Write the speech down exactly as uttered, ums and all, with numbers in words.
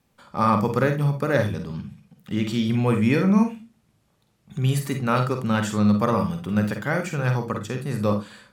попереднього перегляду, який, ймовірно, містить наклеп на члена парламенту, натякаючи на його причетність до